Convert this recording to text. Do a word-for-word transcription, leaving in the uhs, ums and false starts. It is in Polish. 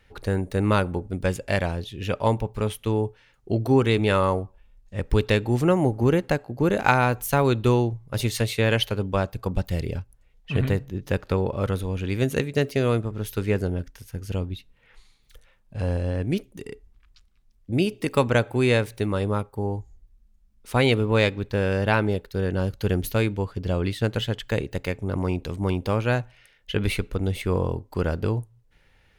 ten, ten MacBook bez Era, że on po prostu u góry miał płytę główną, u góry, tak u góry, a cały dół, a w sensie reszta to była tylko bateria. Że mhm. te, tak to rozłożyli, więc ewidentnie oni po prostu wiedzą, jak to tak zrobić. E, mi, mi tylko brakuje w tym iMacu, fajnie by było, jakby te ramię, które, na którym stoi, było hydrauliczne troszeczkę i tak jak na monitor, w monitorze, żeby się podnosiło góra-dół.